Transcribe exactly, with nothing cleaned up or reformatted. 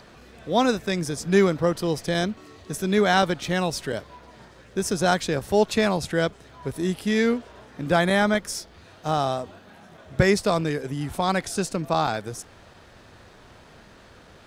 One of the things that's new in Pro Tools ten is the new Avid channel strip. This is actually a full channel strip with E Q and dynamics uh, based on the, the Euphonics System five. This